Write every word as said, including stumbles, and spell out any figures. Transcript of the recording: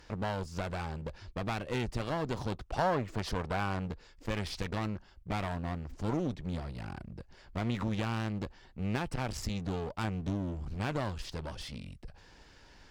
باز زدند و بر اعتقاد خود پای فشردند، فرشتگان بر آنان فرود میآیند و میگویند نترسید و اندوه نداشته باشید.